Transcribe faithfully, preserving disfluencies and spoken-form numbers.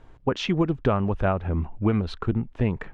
What she would have done without him, Wemyss couldn't think.